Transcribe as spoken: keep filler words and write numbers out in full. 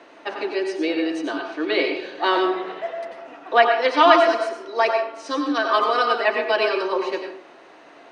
have convinced me that it's not for me. Um, like, there's always, like, like sometimes on one of them, everybody on the whole ship